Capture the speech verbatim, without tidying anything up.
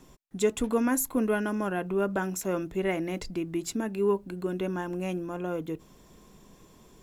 Jotugo ma skundwa nomor aduwa bang soyo mpira e net di bich magiwuok gi gonde mang'eny moloyo jotugo ma skundwa.